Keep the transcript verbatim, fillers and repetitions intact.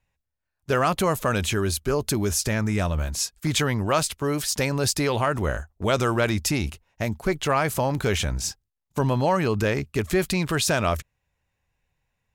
Their outdoor furniture is built to withstand the elements, featuring rust-proof stainless steel hardware, weather-ready teak, and quick-dry foam cushions. For Memorial Day, get fifteen percent off